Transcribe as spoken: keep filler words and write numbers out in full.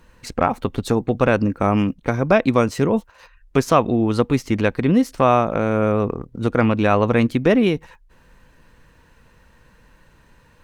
справ, тобто цього попередника ка ге бе, Іван Сіров, писав у записці для керівництва, е, зокрема для Лаврентії Берії,